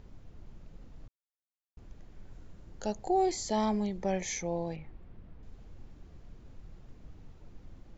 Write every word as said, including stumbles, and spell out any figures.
какой самый большой